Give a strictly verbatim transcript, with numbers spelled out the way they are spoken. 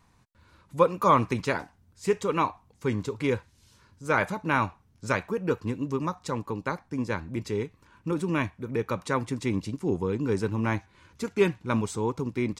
Vẫn còn tình trạng siết chỗ nọ, phình chỗ kia. Giải pháp nào giải quyết được những vướng mắc trong công tác tinh giản biên chế? Nội dung này được đề cập trong chương trình Chính phủ với người dân hôm nay. Trước tiên là một số thông tin